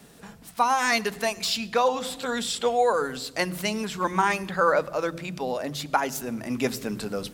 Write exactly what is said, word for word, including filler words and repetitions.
fine to think she goes through stores and things remind her of other people and she buys them and gives them to those